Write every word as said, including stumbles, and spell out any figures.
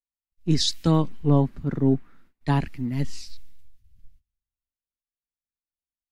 Isto love through darkness.